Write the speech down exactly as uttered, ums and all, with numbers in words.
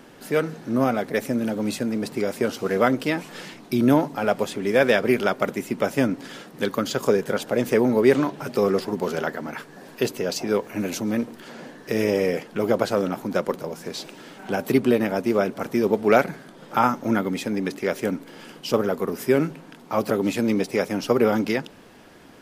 No a la creación de una comisión de investigación sobre Bankia y no a la posibilidad de abrir la participación del Consejo de Transparencia y Buen Gobierno a todos los grupos de la Cámara. Este ha sido, en resumen, eh, lo que ha pasado en la Junta de Portavoces. La triple negativa del Partido Popular a una comisión de investigación sobre la corrupción, a otra comisión de investigación sobre Bankia